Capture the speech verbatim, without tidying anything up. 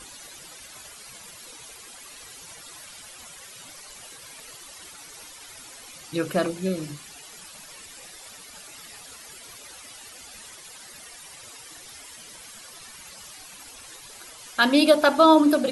Eu quero ver. Amiga, tá bom, muito obrigada.